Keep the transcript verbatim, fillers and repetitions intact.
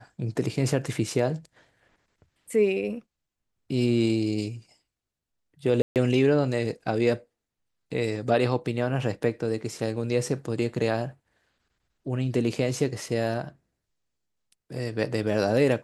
inteligencia artificial Sí. y yo leí un libro donde había eh, varias opiniones respecto de que si algún día se podría crear una inteligencia que sea eh, ve- de verdadera